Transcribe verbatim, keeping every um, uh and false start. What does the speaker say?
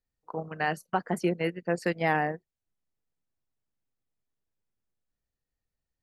como unas vacaciones de esas soñadas.